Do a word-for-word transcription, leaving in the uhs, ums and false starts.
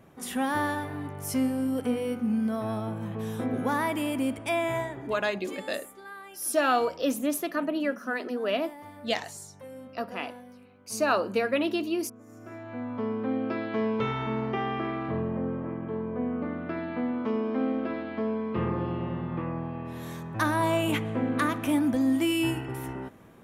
Try to ignore. Why did it end? What I do with it. So, is this the company you're currently with? Yes. Okay. So, they're going to give you I I can believe